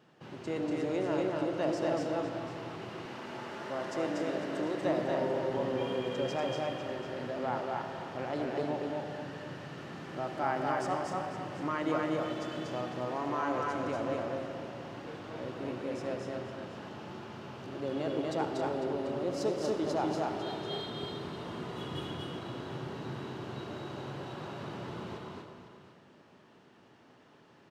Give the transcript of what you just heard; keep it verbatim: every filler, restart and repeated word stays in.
Trên dưới là chú tể sẽ âm và trên chú tể trời xanh xanh để vào và lại dùng tinh hộ và cài nhau sóc sóc mai điện và hoa mai và chi điểm đây. Đấy, cái kia xem xem điều nhất cũng chạm chạm hết sức sức đi chạm chạm.